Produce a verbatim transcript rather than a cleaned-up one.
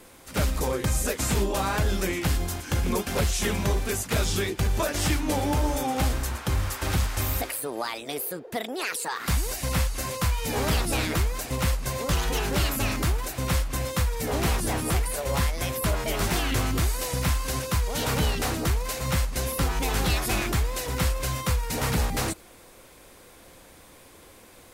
Такой сексуальный, ну почему, ты скажи, почему? Сексуальный суперняша. Няша, няша, няша, сексуальный суперняша.